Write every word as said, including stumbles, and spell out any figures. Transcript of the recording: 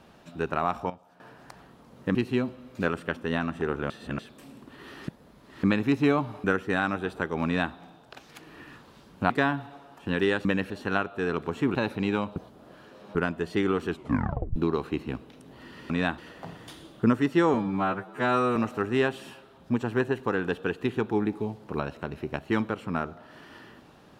de trabajo en beneficio de los castellanos y los leoneses, en beneficio de los ciudadanos de esta comunidad. La política, señorías, beneficia el arte de lo posible. Se ha definido durante siglos este duro oficio. Un oficio marcado en nuestros días muchas veces por el desprestigio público, por la descalificación personal